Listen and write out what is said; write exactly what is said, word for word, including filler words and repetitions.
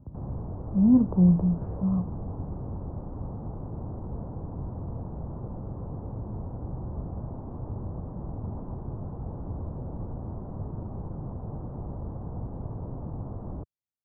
Мир будущего.